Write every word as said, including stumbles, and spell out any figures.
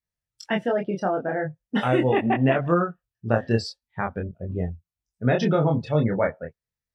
I feel like you tell it better. I will never let this happen again. Imagine going home and telling your wife, like,